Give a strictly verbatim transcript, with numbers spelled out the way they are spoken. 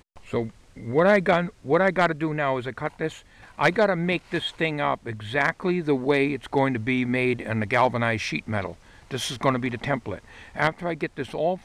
So what I got what I got to do now is I cut this. I got to make this thing up exactly the way it's going to be made in the galvanized sheet metal. This is going to be the template. After I get this all